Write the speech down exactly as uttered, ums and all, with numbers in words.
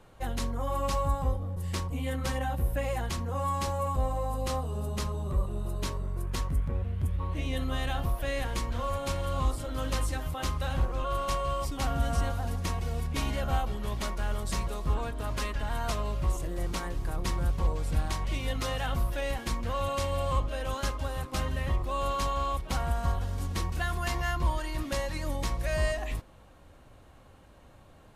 No, ella no era fea, no. Ella no era fea, no. Solo le hacía falta ropa. Solo le hacía falta ropa. Y llevaba unos pantaloncitos cortos apretados que se le marca una cosa. Ella no era fea, no. Pero después de par de copas entramos en amor y me dijo que